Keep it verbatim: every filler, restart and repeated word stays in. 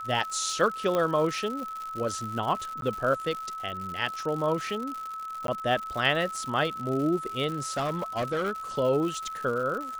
that circular motion was not the perfect and natural motion, but that planets might move in some other closed curve?